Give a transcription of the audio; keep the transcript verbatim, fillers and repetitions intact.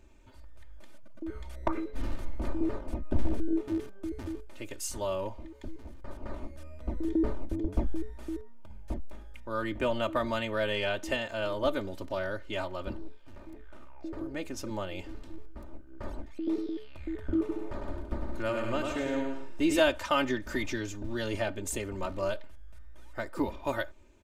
Take it slow. We're already building up our money. We're at a uh, ten, uh, eleven multiplier. Yeah, eleven. So we're making some money. Glowing mushroom. These uh, conjured creatures really have been saving my butt. All right, cool. All right.